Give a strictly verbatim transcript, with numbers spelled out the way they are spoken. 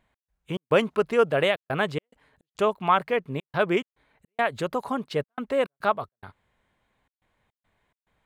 ᱤᱧ ᱵᱟᱹᱧ ᱯᱟᱹᱛᱭᱟᱹᱣ ᱫᱟᱲᱮᱭᱟᱜ ᱠᱟᱱᱟ ᱡᱮ ᱥᱴᱚᱠ ᱢᱟᱨᱠᱮᱴ ᱱᱤᱛ ᱦᱟᱹᱵᱤᱡ ᱨᱮᱭᱟᱜ ᱡᱚᱛᱚ ᱠᱷᱚᱱ ᱪᱮᱛᱟᱱ ᱛᱮ ᱨᱟᱠᱟᱵ ᱟᱠᱟᱱᱟ !